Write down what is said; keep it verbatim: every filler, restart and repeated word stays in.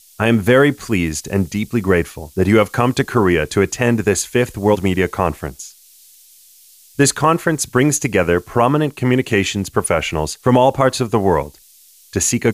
I am very pleased and deeply grateful that you have come to Korea to attend this fifth World Media Conference. This conference brings together prominent communications professionals from all parts of the world to seek a